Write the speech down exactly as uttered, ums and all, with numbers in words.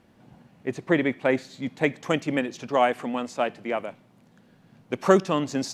It's a pretty big place. You take twenty minutes to drive from one side to the other. The protons in